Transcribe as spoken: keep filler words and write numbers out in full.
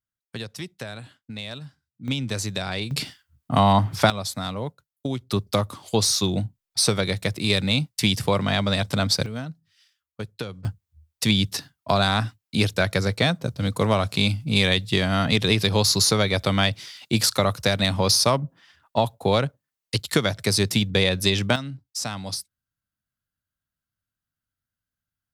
hogy a Twitternél mindez idáig a felhasználók úgy tudtak hosszú szövegeket írni, tweet formájában értelemszerűen, hogy több tweet alá írták ezeket, tehát amikor valaki ír egy, ír egy hosszú szöveget, amely X karakternél hosszabb, akkor egy következő tweet bejegyzésben számoz